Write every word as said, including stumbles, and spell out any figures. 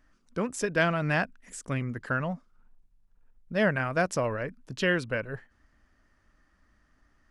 "Don't sit down on that," exclaimed the colonel. "There now, that's all right. The chair's better."